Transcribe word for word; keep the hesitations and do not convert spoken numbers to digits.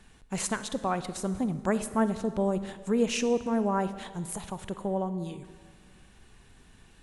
I snatched a bite of something, embraced my little boy, reassured my wife, and set off to call on you.